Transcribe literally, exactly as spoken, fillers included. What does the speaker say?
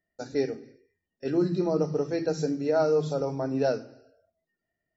el último de los profetas enviados a la humanidad.